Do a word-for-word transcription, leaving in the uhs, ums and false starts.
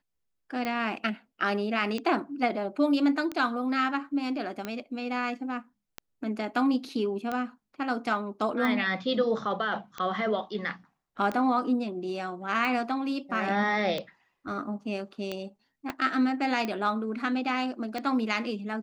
ก็ได้อะเอาอันนี้ร้านนี้แต่แต่เดี๋ยวพวกนี้มันต้องจองล่วงหน้าเปล่าไม่งั้นเดี๋ยวเราจะไม่ไม่ได้ใช่เปล่ามันจะต้องมีคิวใช่เปล่าถ้าเราจองโต๊ะล่ไม่วงหน้านะที่ดูเขาแบบเขาให้ walk in อ่ะอ๋อต้อง walk in อย่างเดียวว้ายเราต้องรีบใชไปเหรอ่อ๋อโอเคๆแล้วอาๆไม่เป็นไรเดี๋ยวลองดูถ้าไม่ได้มันก็ต้องมีร้านอื่นให้เรา